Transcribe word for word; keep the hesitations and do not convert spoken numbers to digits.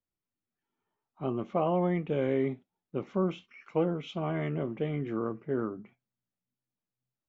On the following day, the first clear sign of danger appeared.